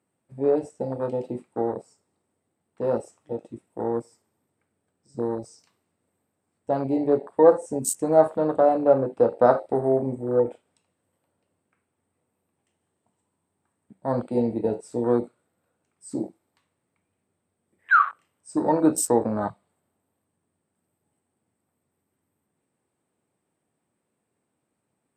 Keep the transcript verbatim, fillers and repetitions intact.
Wer ist denn relativ groß? Der ist relativ groß. So ist. Dann gehen wir kurz ins Ding öffnen rein, damit der Bug behoben wird. Und gehen wieder zurück zu, zu ungezogener.